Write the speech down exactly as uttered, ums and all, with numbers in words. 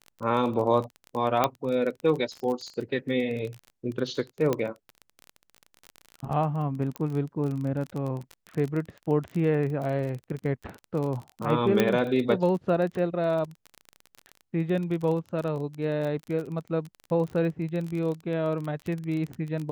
हाँ बहुत। और आप अ, रखते हो क्या स्पोर्ट्स, क्रिकेट में इंटरेस्ट रखते हो क्या? हाँ हाँ, बिल्कुल बिल्कुल, मेरा तो फेवरेट स्पोर्ट्स ही है आए क्रिकेट। तो हाँ आईपीएल मेरा भी तो बच बहुत सारा चल रहा है अब। सीजन भी बहुत सारा हो गया है आईपीएल, मतलब बहुत सारे सीजन भी हो गया और मैचेस भी इस सीजन